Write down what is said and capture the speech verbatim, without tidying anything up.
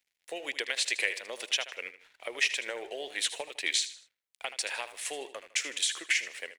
Before we domesticate another chaplain, I wish to know all his qualities, and to have a full and true description of him.